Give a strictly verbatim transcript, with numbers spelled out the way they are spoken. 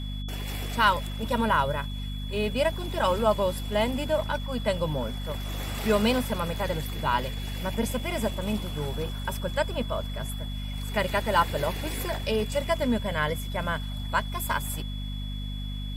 Ciao, mi chiamo Laura e vi racconterò un luogo splendido a cui tengo molto. Più o meno siamo a metà dello stivale, ma per sapere esattamente dove, ascoltate i miei podcast, scaricate l'app L'Office e cercate il mio canale, si chiama Vacca Sassi.